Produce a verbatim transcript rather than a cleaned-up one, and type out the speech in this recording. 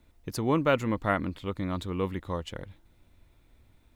It's a one bedroom apartment looking onto a lovely courtyard.